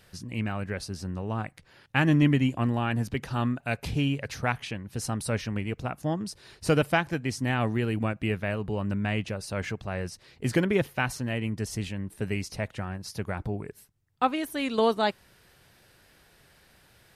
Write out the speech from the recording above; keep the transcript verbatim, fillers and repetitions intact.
and email addresses and the like. Anonymity online has become a key attraction for some social media platforms. So the fact that this now really won't be available on the major social players is going to be a fascinating decision for these tech giants to grapple with. Obviously, laws like